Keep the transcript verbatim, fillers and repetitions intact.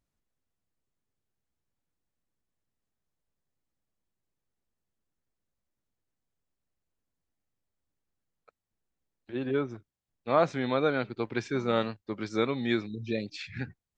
Beleza. Nossa, me manda mesmo, que eu tô precisando. Tô precisando mesmo, gente.